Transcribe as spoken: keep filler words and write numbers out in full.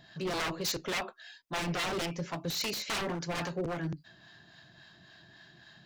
biologyske klok mei in deilingte fan persiis fjouwerentweintich oeren.